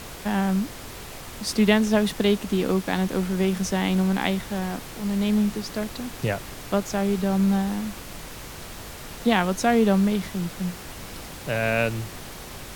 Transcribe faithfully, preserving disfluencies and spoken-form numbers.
um, studenten zou spreken die ook aan het overwegen zijn om een eigen onderneming te starten. Ja. Wat zou je dan, uh, ja, wat zou je dan meegeven? Uh,